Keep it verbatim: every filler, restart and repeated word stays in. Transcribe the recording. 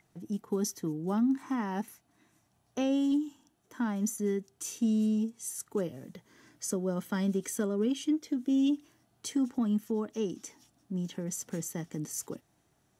equals to one half a times t squared. So we'll find the acceleration to be two point four eight meters per second squared.